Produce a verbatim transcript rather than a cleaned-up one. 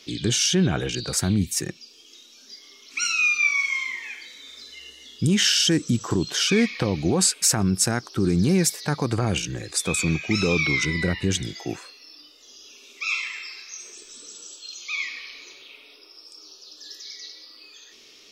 i wyższy należy do samicy. Niższy i krótszy to głos samca, który nie jest tak odważny w stosunku do dużych drapieżników.